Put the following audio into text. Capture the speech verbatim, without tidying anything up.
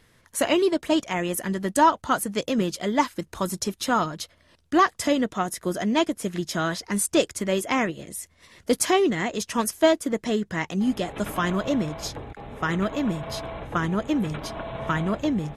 So only the plate areas under the dark parts of the image are left with positive charge. Black toner particles are negatively charged and stick to those areas. The toner is transferred to the paper and you get the final image. Final image, final image, final image.